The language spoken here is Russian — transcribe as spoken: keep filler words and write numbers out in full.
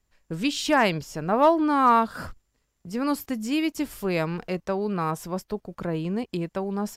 Вещаемся на волнах девяносто девять эф эм. Это у нас восток Украины, и это у нас